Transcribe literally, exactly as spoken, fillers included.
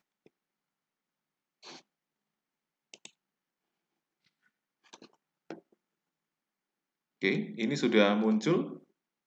Oke, ini sudah muncul